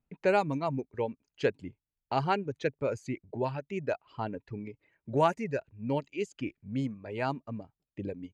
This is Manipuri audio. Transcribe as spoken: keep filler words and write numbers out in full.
ꯇꯔꯥꯃꯉꯥꯃꯨꯛ ꯔꯣꯝ ꯆꯠꯂꯤ꯫ ꯑꯍꯥꯟꯕ ꯆꯠꯄ ꯑꯁꯤ ꯒꯨꯋꯥꯍꯥꯇꯤꯗ ꯍꯥꯟꯅ ꯊꯨꯡꯉꯤ꯫ ꯒꯨꯋꯥꯍꯥꯇꯤꯗ ꯅꯣꯔꯊ ꯏꯁꯀꯤ ꯃꯤ ꯃꯌꯥꯝ ꯑꯃ ꯇꯤꯜꯂꯝꯃꯤ꯫